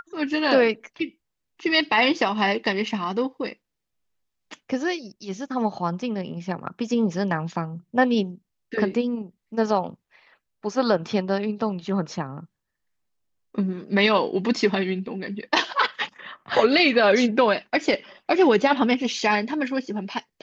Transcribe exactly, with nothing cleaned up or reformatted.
我真的对，这这边白人小孩感觉啥都会。可是也是他们环境的影响嘛，毕竟你是南方，那你肯对，定那种不是冷天的运动你就很强啊。嗯，没有，我不喜欢运动，感觉好累的运动哎。而且而且我家旁边是山，他们说喜欢攀